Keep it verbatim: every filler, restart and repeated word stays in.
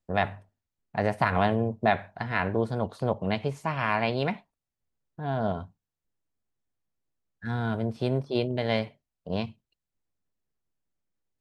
แบบอาจจะสั่งมันแบบอาหารดูสนุกสนุกในพิซซ่าอะไรอย่างนี้ไหมเออเออเป็นชิ้นชิ้นไปเลยอย่างงี้